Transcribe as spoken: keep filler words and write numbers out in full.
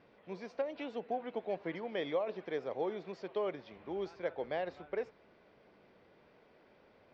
Nos estandes, o público conferiu o melhor de Três Arroios nos setores de indústria, comércio, prestação